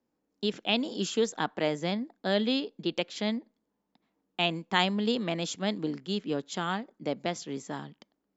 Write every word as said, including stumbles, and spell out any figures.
If any issues are present, early detection and timely management will give your child the best result.